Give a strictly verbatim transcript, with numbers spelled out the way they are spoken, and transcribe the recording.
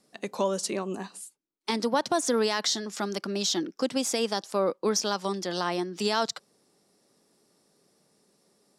equality on this. And what was the reaction from the Commission? Could we say that for Ursula von der Leyen, the outcome